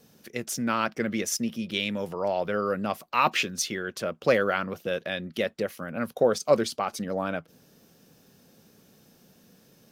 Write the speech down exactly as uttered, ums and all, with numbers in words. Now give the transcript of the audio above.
it's not going to be a sneaky game overall. There are enough options here to play around with it and get different. And of course, other spots in your lineup